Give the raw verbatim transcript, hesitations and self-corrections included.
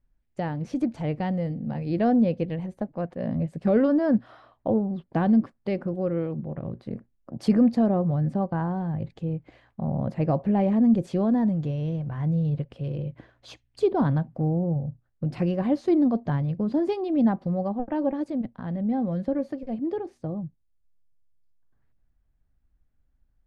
장 시집 잘 가는 막 이런 얘기를 했었거든. 그래서 결론은 어 나는 그때 그거를 뭐라 그러지? 지금처럼 원서가 이렇게 어 자기가 어플라이 하는 게 지원하는 게 많이 이렇게 쉽지도 않았고 자기가 할 수 있는 것도 아니고 선생님이나 부모가 허락을 하지 않으면 원서를 쓰기가 힘들었어.